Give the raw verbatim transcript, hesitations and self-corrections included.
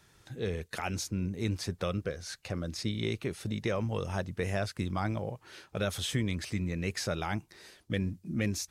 øh, grænsen ind til Donbass, kan man sige, ikke? Fordi det område har de behersket i mange år, og der er forsyningslinjen ikke så lang. Men, men